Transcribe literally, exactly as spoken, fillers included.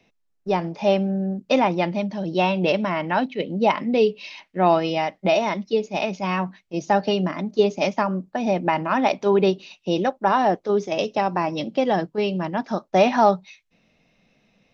dành thêm, ý là dành thêm thời gian để mà nói chuyện với ảnh đi, rồi à, để ảnh chia sẻ là sao, thì sau khi mà ảnh chia sẻ xong có thể bà nói lại tôi đi, thì lúc đó là tôi sẽ cho bà những cái lời khuyên mà nó thực tế hơn.